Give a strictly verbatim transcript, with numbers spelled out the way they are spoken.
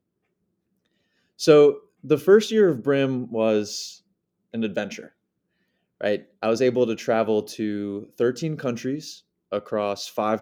So the first year of Brim was an adventure, right? I was able to travel to thirteen countries across five